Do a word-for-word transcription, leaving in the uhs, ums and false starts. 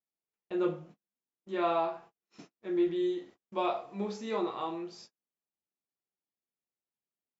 and the ya and maybe but mostly on the arms